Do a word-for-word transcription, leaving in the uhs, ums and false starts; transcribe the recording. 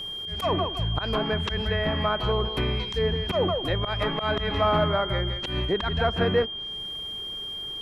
I know my friend them a told me, never ever live her again. The doctor said them